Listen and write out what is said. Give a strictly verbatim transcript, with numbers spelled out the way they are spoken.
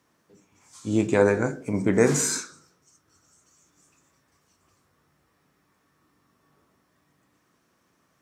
ये क्या रहेगा, इम्पीडेंस